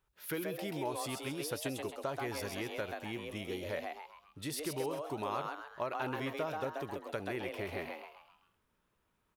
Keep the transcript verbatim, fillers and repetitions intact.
Film کی موسیقی سچن گپتا کے ذریعے ترتیب دی گئی ہے، جس کے بول کمار اور انویتا دت گپتن نے لکھے ہیں۔